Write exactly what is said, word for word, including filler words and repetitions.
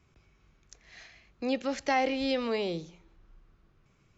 неповторимый